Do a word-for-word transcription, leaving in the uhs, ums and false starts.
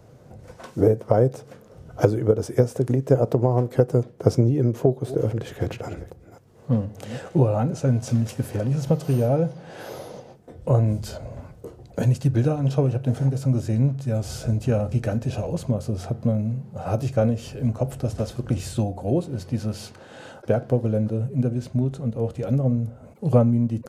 weltweit, also über das erste Glied der atomaren Kette, das nie im Fokus der Öffentlichkeit stand. Hm. Uran ist ein ziemlich gefährliches Material und wenn ich die Bilder anschaue, ich habe den Film gestern gesehen, das sind ja gigantische Ausmaße. Das hat man, hatte ich gar nicht im Kopf, dass das wirklich so groß ist, dieses Bergbaugelände in der Wismut und auch die anderen Uranminen, die